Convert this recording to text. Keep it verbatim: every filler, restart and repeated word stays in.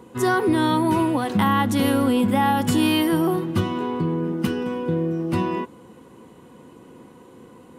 Don't know what I'd do without you.